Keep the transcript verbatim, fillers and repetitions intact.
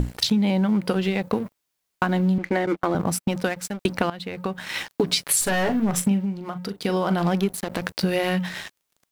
patří nejenom to, že jako pánem vnímknem, ale vlastně to, jak jsem říkala, že jako učit se vlastně vnímat to tělo a naladit se, tak to je